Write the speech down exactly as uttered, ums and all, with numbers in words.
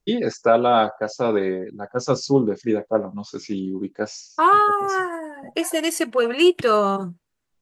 y está la casa de la casa azul de Frida Kahlo. No sé si ubicas esa casa. Ah, es en ese pueblito.